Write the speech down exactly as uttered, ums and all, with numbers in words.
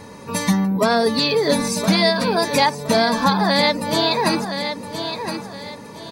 Well, you still got the heart in